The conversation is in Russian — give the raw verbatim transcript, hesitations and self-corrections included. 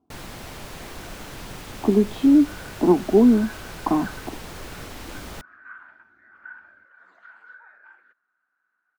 Включи другую сказку.